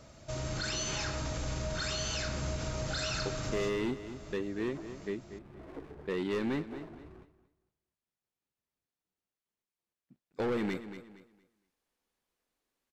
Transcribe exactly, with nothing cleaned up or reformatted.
Ok, baby, ok, P I M O M